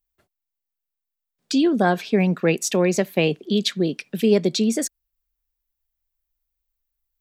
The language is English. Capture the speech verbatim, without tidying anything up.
Do you love hearing great stories of faith each week via the Jesus